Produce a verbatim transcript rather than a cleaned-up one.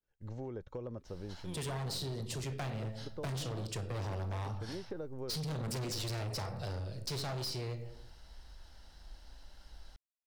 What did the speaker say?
גבול את כל המצבים.最重要的是，你出去拜年伴手礼准备好了吗？今天我们这里继续来讲，呃，介绍一些